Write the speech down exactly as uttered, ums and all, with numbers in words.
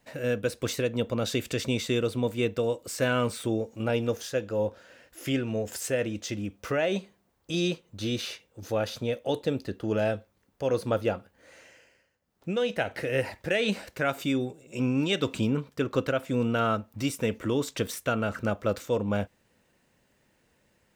bezpośrednio po naszej wcześniejszej rozmowie do seansu najnowszego filmu w serii, czyli Prey, i dziś właśnie o tym tytule porozmawiamy. No i tak, Prey trafił nie do kin, tylko trafił na Disney plus, czy w Stanach na platformę